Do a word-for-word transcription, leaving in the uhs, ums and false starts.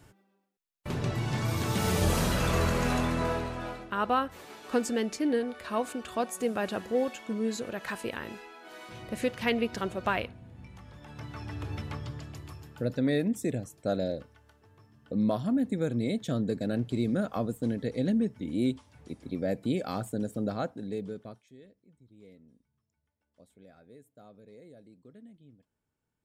Aber Konsumentinnen kaufen trotzdem weiter Brot, Gemüse oder Kaffee ein. Da führt kein Weg dran vorbei. ප්‍රථමයෙන් සිරස්තල මහමැතිවරණයේ ඡන්ද ගණන් කිරීම අවසනට එළඹෙද්දී ඉතිරිව ඇති ආසන සඳහාත් ලේබර් පක්ෂය ඉදිරියෙන්. ඔස්ට්‍රේලියාවේ ස්ථාවරය යලි ගොඩනැගීමට